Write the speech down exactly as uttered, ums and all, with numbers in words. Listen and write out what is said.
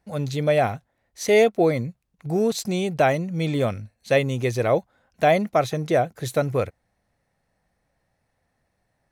अनजिमाया से पइन्ट गु स्नि दाइन मिलियन, जायनि गेजेराव दाइन पारसेन्टआ खृष्टानफोर।